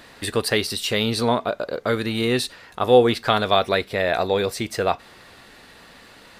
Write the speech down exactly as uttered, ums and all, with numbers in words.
musical taste has changed a lot uh, over the years. I've always kind of had like a, a loyalty to that